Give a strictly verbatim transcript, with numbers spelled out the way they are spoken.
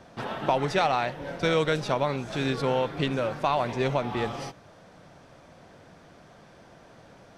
保不下来，最后跟小胖就是说拼了，发完直接换边。